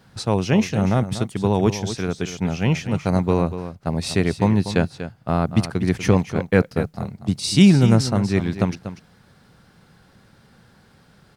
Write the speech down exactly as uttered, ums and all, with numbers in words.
Писала женщина, она, по сути, была очень сосредоточена на женщинах. Она была там из серии, помните, «Бить как девчонка» — это там, бить сильно на самом деле, или там